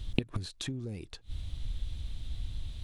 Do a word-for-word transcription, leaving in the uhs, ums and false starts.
It was too late.